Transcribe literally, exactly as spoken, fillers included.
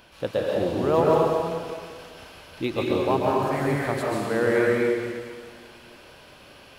that that cool real neat looking bumper, very custom, very